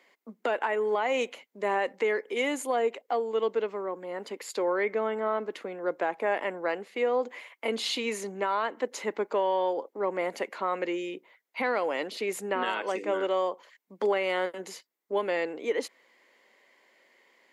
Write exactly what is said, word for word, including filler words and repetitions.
But I like that there is like a little bit of a romantic story going on between Rebecca and Renfield, and she's not the typical romantic comedy heroine. She's not no, like she's a not. little bland woman.